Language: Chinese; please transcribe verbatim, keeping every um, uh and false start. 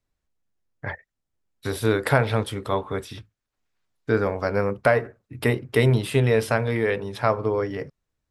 哎，只是看上去高科技，这种反正待给给你训练三个月，你差不多也